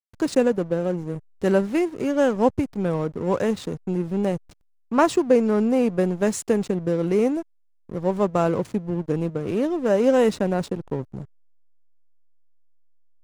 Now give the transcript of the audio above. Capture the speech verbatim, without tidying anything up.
קשה לדבר על זה. תל אביב עיר אירופית מאוד, רועשת, נבנית. משהו בינוני בין וסטן של ברלין, רוב הבעל אופי בורגני בעיר, והעיר הישנה של קובנה.